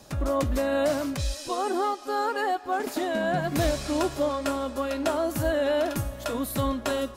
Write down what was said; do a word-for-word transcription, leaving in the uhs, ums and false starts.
problem për hatare për që me tu po në bëj naze shtu son të